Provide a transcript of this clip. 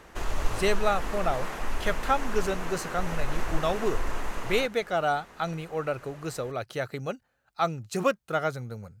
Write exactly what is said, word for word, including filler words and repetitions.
जेब्ला फनाव खेबथाम गोजोन गोसोखांहोनायनि उनावबो बे बेकारा आंनि अर्डारखौ गोसोआव लाखियाखैमोन, आं जोबोद रागा जोंदोंमोन!